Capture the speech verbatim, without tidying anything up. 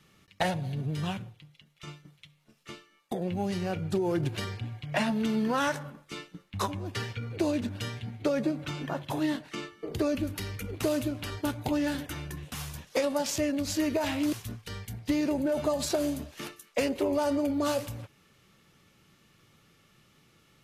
Emma, como é doido. Emma, como doido, doido, maconha, doido, doido, maconha. Eu acendo um cigarrinho, tiro o meu calção, entro lá no mato.